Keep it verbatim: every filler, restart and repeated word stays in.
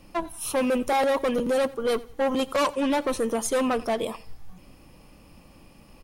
fomentado con dinero público una concentración bancaria.